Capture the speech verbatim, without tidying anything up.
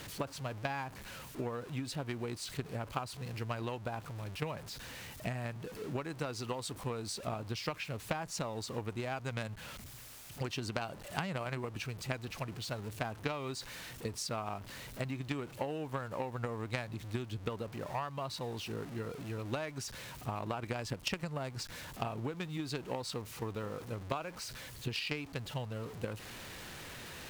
flex my back or use heavy weights could possibly injure my low back or my joints. And what it does, it also causes uh, destruction of fat cells over the abdomen, which is about, you know, anywhere between ten to twenty percent of the fat goes. It's uh, and you can do it over and over and over again. You can do it to build up your arm muscles, your your your legs. Uh, a lot of guys have chicken legs. Uh, women use it also for their their buttocks to shape and tone their their.